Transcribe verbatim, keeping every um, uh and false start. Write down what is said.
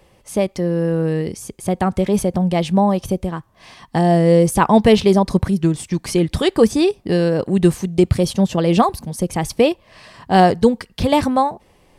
cette, euh, cet intérêt, cet engagement, et cetera. Euh, ça empêche les entreprises de succès le truc aussi, euh, ou de foutre des pressions sur les gens, parce qu'on sait que ça se fait. Euh, donc clairement,